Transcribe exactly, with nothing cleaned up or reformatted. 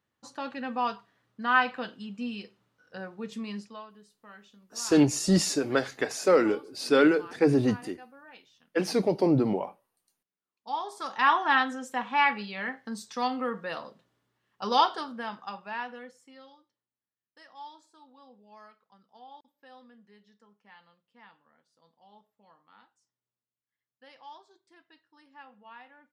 was talking about Nikon E D, uh, which means low dispersion glass. Sensis Marcassol, seule, très agitée. Elle se contente de moi. Also, L lens is a heavier and stronger build. A lot of them are weather sealed. They also will work on all film and digital Canon cameras on all formats. They also typically have wider